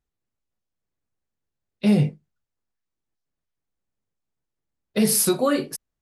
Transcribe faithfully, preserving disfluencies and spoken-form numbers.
ええ、え、すごい、